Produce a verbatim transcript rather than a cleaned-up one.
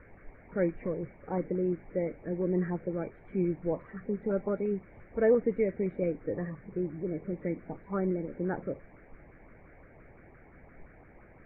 pro-choice. I believe that a woman has the right to choose what happens to her body, but I also do appreciate that there has to be, you know, constraints about time limits and that sort of